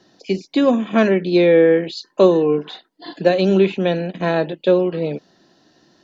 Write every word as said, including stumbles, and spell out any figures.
It's two hundred years old, the Englishman had told him.